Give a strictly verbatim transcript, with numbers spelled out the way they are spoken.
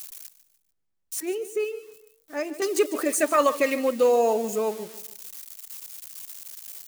Sim, sim. Eu entendi por que que você falou que ele mudou o jogo.